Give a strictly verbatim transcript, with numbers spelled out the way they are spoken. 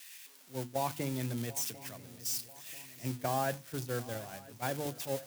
were walking in the midst of troubles, and God preserved their lives. The Bible told,